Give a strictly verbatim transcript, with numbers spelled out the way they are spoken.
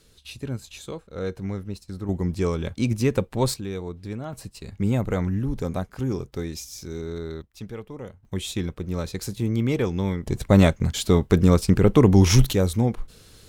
четырнадцать часов, это мы вместе с другом делали, и где-то после вот двенадцати меня прям люто накрыло, то есть э, температура очень сильно поднялась. Я, кстати, ее не мерил, но это понятно, что поднялась температура, был жуткий озноб.